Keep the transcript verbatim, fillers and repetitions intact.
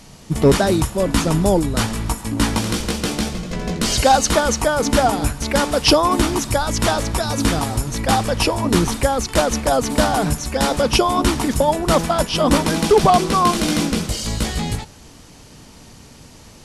Dai, forza, molla. Ska, ska, ska, ska, scapaccioni, ska, ska, ska, ska, scapaccioni, ska, ska, ska, ska, scapaccioni, ti fa una faccia come tu palloni.